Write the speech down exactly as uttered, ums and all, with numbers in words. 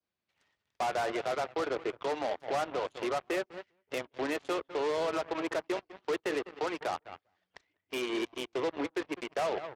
para llegar a acuerdos de cómo, cuándo se iba a hacer. En Funeso toda la comunicación fue telefónica y, y todo muy precipitado.